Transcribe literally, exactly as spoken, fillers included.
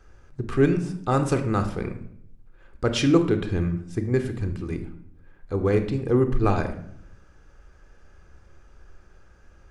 The prince answered nothing, but she looked at him significantly, awaiting a reply.